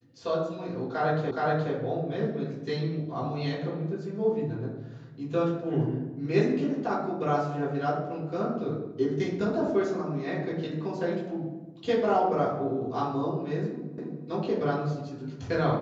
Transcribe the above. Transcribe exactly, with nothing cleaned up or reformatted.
Só desmunhe... o cara que é, o cara que é bom mesmo, ele tem a munheca muito desenvolvida, né? Então, tipo, Uhum. mesmo que ele tá com o braço já virado para um canto, ele tem tanta força na munheca que ele consegue, tipo, quebrar o bra... o... a mão mesmo. Não quebrar no sentido literal,